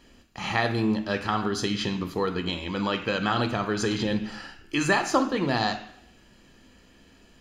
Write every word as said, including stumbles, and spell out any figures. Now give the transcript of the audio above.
having a conversation before the game and like the amount of conversation, is that something that